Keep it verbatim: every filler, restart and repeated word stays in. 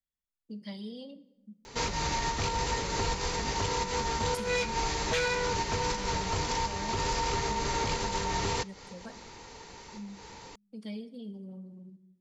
Mình thấy kiểu cái lịch trình ấy thì mình cũng có có có làm việc kiểu vậy. Ừ. Mình thấy thì